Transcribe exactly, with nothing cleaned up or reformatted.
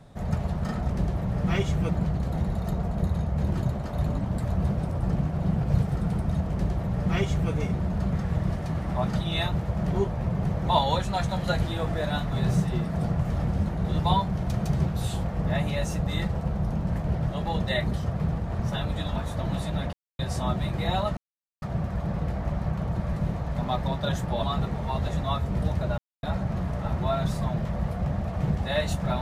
عيش فكر. Aí, Chupaguei. Roquinha. Uh. Bom, hoje nós estamos aqui operando esse... Tudo bom? R S D Double Deck. Saímos de nós. Estamos indo aqui em direção a Benguela. Camaquão Transporte. Anda por volta de nove e pouca da manhã. Agora são dez para